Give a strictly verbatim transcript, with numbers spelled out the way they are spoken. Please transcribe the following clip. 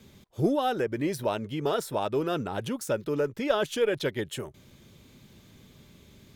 હું આ લેબનીઝ વાનગીમાં સ્વાદોના નાજુક સંતુલનથી આશ્ચર્યચકિત છું.